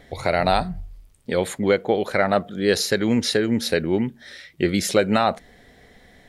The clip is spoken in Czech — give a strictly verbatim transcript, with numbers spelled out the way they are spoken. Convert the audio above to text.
ochrana. Jo, funguje jako ochrana, je sedm sedm sedm, je výsledná